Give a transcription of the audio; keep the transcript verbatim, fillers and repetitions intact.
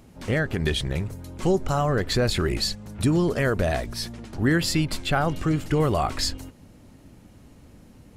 air conditioning, full power accessories, dual airbags, rear seat child-proof door locks,